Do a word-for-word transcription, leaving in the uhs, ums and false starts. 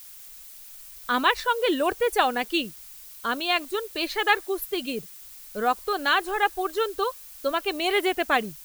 আমার সঙ্গে লড়তে চাও নাকি? আমি একজন পেশাদার কুস্তিগীর! রক্ত না ঝরা পর্যন্ত তোমাকে মেরে যেতে পারি।